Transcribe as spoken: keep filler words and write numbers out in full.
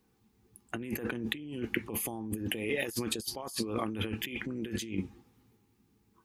Anita continued to perform with Ray as much as possible under her treatment regime.